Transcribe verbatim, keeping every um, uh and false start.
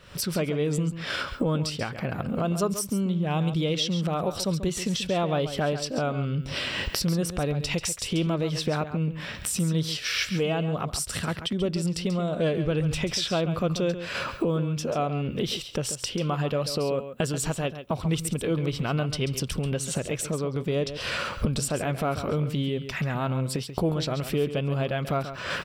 Zufall gewesen. Und ja, keine Ahnung. Ansonsten, ja, Mediation war auch so ein bisschen schwer, weil ich halt ähm, zumindest bei dem Textthema, welches wir hatten, ziemlich schwer nur abstrakt über diesen Thema, äh, über den Text schreiben konnte. Und ähm, ich das Thema halt auch so, also es hat halt auch nichts mit irgendwelchen anderen Themen zu tun. Das ist halt extra so gewählt. Und das halt einfach irgendwie, keine Ahnung, sich komisch anfühlt, wenn du halt einfach